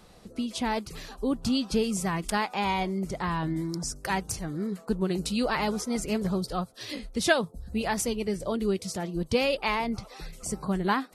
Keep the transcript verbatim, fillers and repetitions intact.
featured D J Zaga and um, Skatum. Good morning to you. I am Usnes M, the host of the show. We are saying it is the only way to start your day, and Sikonela